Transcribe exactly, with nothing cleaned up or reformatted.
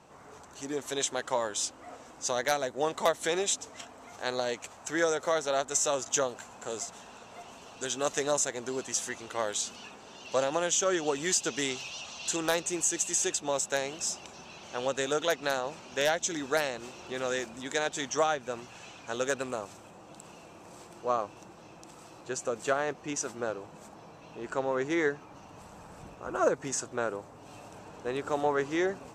he didn't finish my cars. So I got like one car finished and like three other cars that I have to sell as junk because there's nothing else I can do with these freaking cars. But I'm going to show you what used to be two nineteen sixty-six Mustangs and what they look like now. They actually ran, you know, they, you can actually drive them, and look at them now. Wow, just a giant piece of metal. And you come over here, another piece of metal. Then you come over here,